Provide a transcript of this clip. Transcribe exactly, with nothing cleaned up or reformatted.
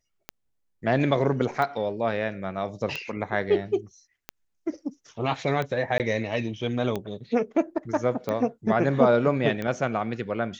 مع اني مغرور بالحق والله، يعني ما انا افضل في كل حاجه يعني بس. انا احسن واحد في اي حاجه يعني، عادي مش فاهم مالهم يعني. بالظبط اه. وبعدين بقول لهم يعني مثلا لعمتي بقول لها مش